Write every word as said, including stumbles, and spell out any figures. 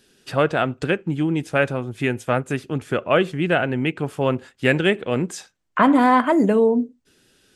Heute am dritten Juni zweitausendvierundzwanzig und für euch wieder an dem Mikrofon Jendrik und Anna, hallo.